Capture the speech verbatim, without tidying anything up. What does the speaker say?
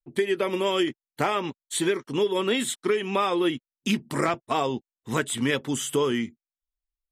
передо мной, там сверкнул он искрой малой и пропал во тьме пустой.